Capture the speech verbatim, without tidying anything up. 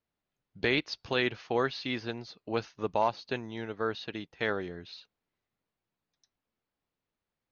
Bates played four seasons with the Boston University Terriers.